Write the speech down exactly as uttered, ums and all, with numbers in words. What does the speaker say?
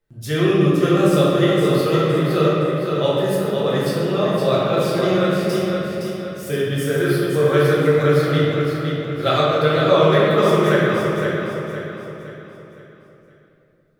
ଯେଉଁ ନୂତନ ସଫେଇ କୌଶଳ ଗୁଡ଼ିକ ଅଫିସକୁ ପରିଚ୍ଛନ୍ନ ଓ ଆକର୍ଷଣୀୟ ରଖିଛି, ସେ ବିଷୟରେ ସୁପରଭାଇଜରଙ୍କଠାରୁ ଶୁଣି ଗ୍ରାହକ ଜଣକ ଅନେକ ପ୍ରଶଂସା କଲେ।